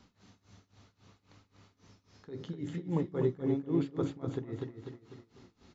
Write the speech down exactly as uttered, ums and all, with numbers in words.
какие фильмы порекомендуешь посмотреть